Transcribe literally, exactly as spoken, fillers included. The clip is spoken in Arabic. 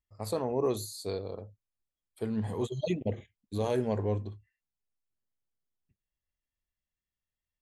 حسن ومرقص آه، فيلم وزهايمر زهايمر برضو.